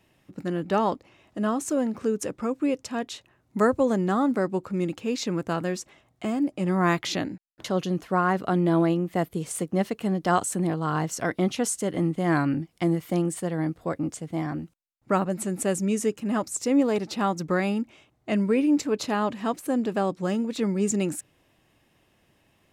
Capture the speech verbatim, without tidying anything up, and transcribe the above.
with an adult and also includes appropriate touch, verbal and nonverbal communication with others, and interaction. Children thrive on knowing that the significant adults in their lives are interested in them and the things that are important to them. Robinson says music can help stimulate a child's brain, and reading to a child helps them develop language and reasoning skills.